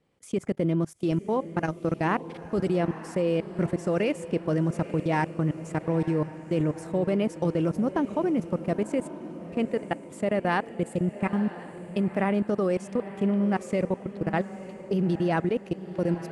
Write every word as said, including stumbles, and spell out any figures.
Si es que tenemos tiempo para otorgar, podríamos ser profesores que podemos apoyar con el desarrollo de los jóvenes o de los no tan jóvenes, porque a veces gente de la tercera edad les encanta entrar en todo esto, tienen un acervo cultural envidiable que podemos